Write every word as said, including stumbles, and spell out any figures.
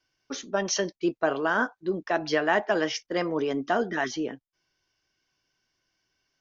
Molts van sentir parlar d'un cap gelat a l'extrem oriental d'Àsia.